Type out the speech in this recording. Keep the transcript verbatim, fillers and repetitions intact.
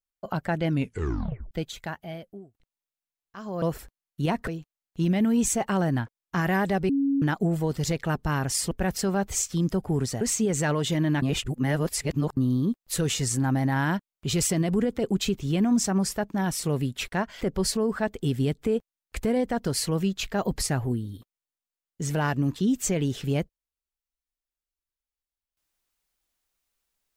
akademie tečka e u. Ahoj, jak jmenuji se Alena a ráda bych na úvod řekla pár slov. Pracovat s tímto kurzem je založen na něštůmévodsketnotní, což znamená, že se nebudete učit jenom samostatná slovíčka, te poslouchat i věty, které tato slovíčka obsahují. Zvládnutí celých vět